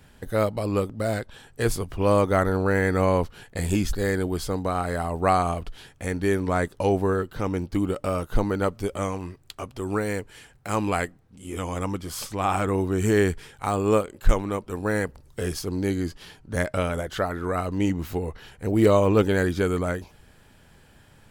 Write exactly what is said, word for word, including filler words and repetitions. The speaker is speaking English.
up, I look back, it's a plug I done ran off, and he's standing with somebody I robbed, and then like over coming through the uh coming up the um up the ramp, I'm like, you know, and I'm gonna just slide over here. I look coming up the ramp at some niggas that uh that tried to rob me before, and we all looking at each other like,